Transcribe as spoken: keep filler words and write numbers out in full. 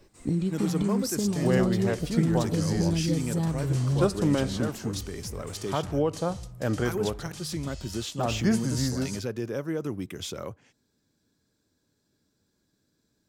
Now, there's a moment that stands where we had two years ago while shooting at a private just to mention Air Force Base that I was stationed hot water and red water. I was water. practicing my positional now, shooting with a sling as I did every other week or so.